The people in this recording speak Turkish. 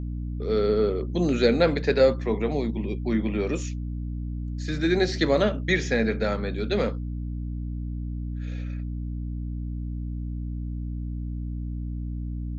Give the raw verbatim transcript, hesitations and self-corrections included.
Ee, Bunun üzerinden bir tedavi programı uygulu- uyguluyoruz. Siz dediniz ki bana bir senedir devam ediyor, değil mi?